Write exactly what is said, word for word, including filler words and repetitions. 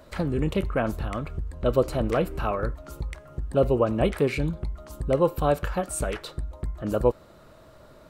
ten Lunatic Ground Pound, level ten Life Power, level one Night Vision, level five Cat Sight, and level